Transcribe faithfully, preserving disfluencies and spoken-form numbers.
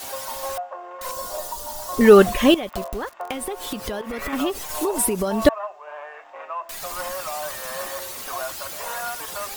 ৰ'দ ঘাই ৰাতিপুৱা এজাক শীতল বতাহে মোক জীৱন্ত